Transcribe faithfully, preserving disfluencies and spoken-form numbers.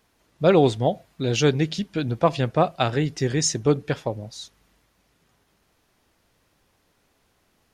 Malheureusement, la jeune équipe ne parvient pas à réitérer ses bonnes performances.